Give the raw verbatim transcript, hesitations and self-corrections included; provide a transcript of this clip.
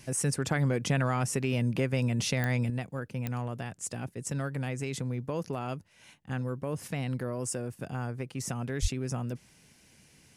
since we're talking about generosity and giving and sharing and networking and all of that stuff, it's an organization we both love, and we're both fangirls of uh, Vicki Saunders. She was on the